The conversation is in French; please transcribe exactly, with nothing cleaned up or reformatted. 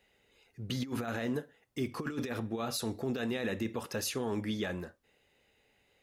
Billaud-Varenne et Collot d'Herbois sont condamnés à la déportation en Guyane.